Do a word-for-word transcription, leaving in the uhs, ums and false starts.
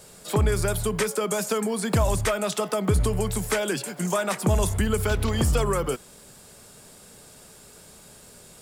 Von dir selbst, du bist der beste Musiker aus deiner Stadt, dann bist du wohl zu fällig. Wie ein Weihnachtsmann aus Bielefeld, du Easter Rabbit.